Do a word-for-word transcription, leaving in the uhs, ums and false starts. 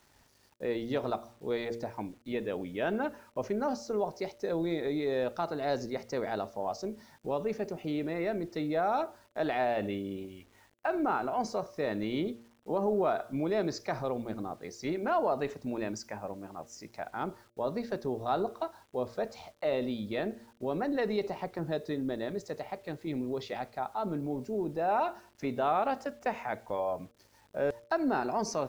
يغلق ويفتحهم يدويا. وفي نفس الوقت يحتوي قاط العازل يحتوي على فواصل وظيفة حماية من التيار العالي. أما العنصر الثاني وهو ملامس كهرومغناطيسي. ما وظيفة ملامس كهرومغناطيسي كأم؟ وظيفته غلق وفتح آليا. ومن الذي يتحكم في هذه الملامس؟ تتحكم فيهم الوشعة كأم الموجودة في دارة التحكم. أما العنصر